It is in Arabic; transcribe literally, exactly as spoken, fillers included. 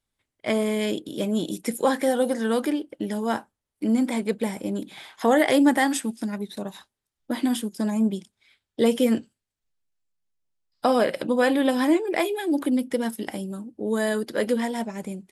آه يعني يتفقوها كده راجل لراجل، اللي هو ان انت هتجيب لها يعني. حوار القايمة ده انا مش مقتنعة بيه بصراحة، واحنا مش مقتنعين بيه. لكن اه بابا قال له لو هنعمل قايمة ممكن نكتبها في القايمة و- وتبقى تجيبها لها بعدين.